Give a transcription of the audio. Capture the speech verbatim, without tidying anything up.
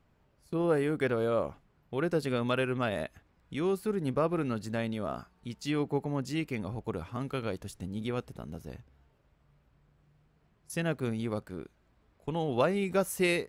そうは言うけどよ、俺たちが生まれる前、要するにバブルの時代には、一応ここも G 県が誇る繁華街として賑わってたんだぜ。セナ君曰く、この Y が生